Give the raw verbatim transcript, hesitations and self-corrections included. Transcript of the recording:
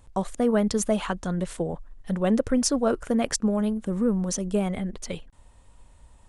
Off they went as they had done before, and when the prince awoke the next morning the room was again empty.